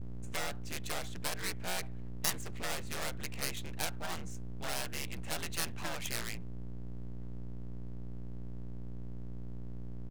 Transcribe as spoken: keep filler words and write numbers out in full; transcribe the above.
start to charge the battery pack and supplies your application at once via the intelligent power sharing.